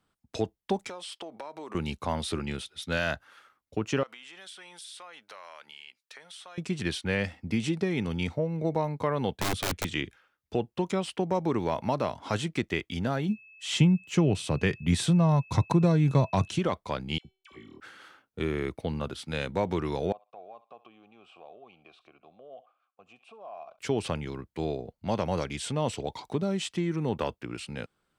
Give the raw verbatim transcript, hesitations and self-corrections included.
ポッドキャストバブルに関するニュースですね。こちらビジネスインサイダーに天才記事ですね。ディジデイの日本語版からの天才記事。ポッドキャストバブルはまだ弾けていない？新調査でリスナー拡大が明らかにという、えー、こんなですね、バブルが終わった終わったというニュースは多いんですけれども、実は調査によるとまだまだリスナー層は拡大しているのだっていうですね、